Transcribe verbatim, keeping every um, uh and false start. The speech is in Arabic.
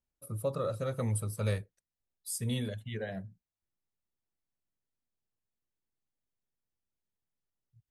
في الفترة الأخيرة كان مسلسلات، السنين الأخيرة يعني.